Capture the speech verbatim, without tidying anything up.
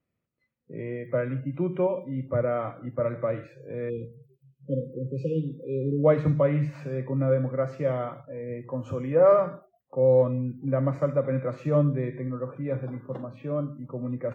eh, para el instituto y para, y para el país. Eh, bueno, empezar, eh, Uruguay es un país eh, con una democracia eh, consolidada, con la más alta penetración de tecnologías de la información y comunicación